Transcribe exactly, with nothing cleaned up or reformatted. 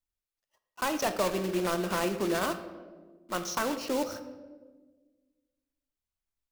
Paid â gofyn i fi lanhau hwnna. Mae'n llawn llwch.